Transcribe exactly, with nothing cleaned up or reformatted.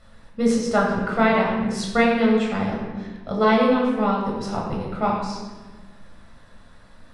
Missus Duncan cried out and sprang down the trail, alighting on a frog that was hopping across.